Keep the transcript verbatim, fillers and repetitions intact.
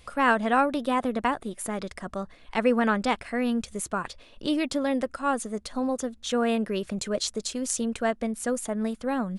crowd had already gathered about the excited couple, everyone on deck hurrying to the spot, eager to learn the cause of the tumult of joy and grief into which the two seemed to have been so suddenly thrown.